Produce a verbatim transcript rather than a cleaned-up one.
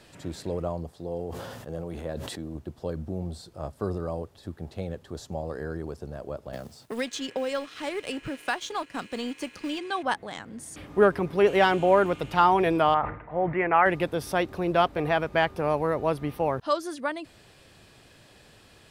to slow down the flow, and then we had to deploy booms uh, further out to contain it to a smaller area within that wetlands. Ritchie Oil hired a professional company to clean the wetlands. We were completely on board with the town and the whole D N R to get this site cleaned up and have it back to where it was before. Hoses running